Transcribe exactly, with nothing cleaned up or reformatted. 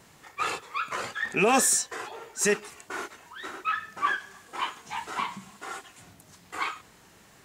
Los! Sit!